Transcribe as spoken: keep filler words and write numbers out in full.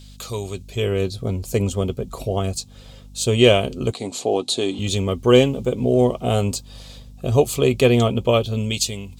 COVID period when things went a bit quiet. So yeah, looking forward to using my brain a bit more and hopefully getting out and about and meeting